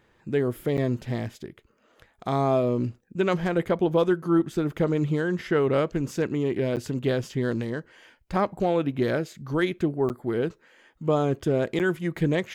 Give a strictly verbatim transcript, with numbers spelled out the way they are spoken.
They are fantastic. Um, then I've had a couple of other groups that have come in here and showed up and sent me uh, some guests here and there. Top quality guests, great to work with, but uh, Interview Connection